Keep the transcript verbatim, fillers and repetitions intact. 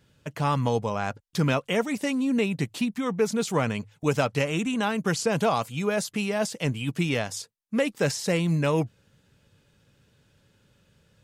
dot com mobile app to mail everything you need to keep your business running with up to eighty-nine percent off U S P S and U P S. Make the same no